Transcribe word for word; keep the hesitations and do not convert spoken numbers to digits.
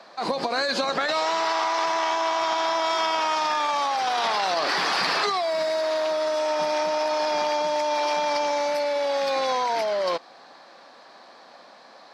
Para eso, le pegó.